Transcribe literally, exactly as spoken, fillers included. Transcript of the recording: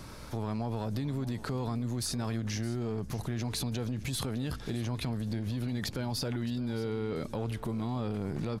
pour vraiment avoir des nouveaux décors, un nouveau scénario de jeu, pour que les gens qui sont déjà venus puissent revenir et les gens qui ont envie de vivre une expérience Halloween euh, hors du commun, euh, là